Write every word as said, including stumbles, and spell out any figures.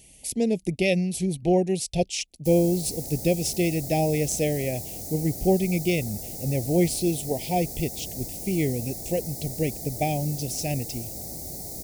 Spokesmen of the Gens whose borders touched those of the devastated Dalius area were reporting again, and their voices were high-pitched with fear that threatened to break the bounds of sanity.